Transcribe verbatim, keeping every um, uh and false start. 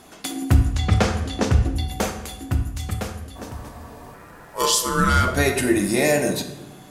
Hustler and I Patriot again. It's